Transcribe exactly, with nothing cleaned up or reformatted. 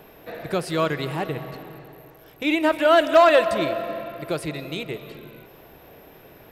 because he already had it. He didn't have to earn loyalty because he didn't need it.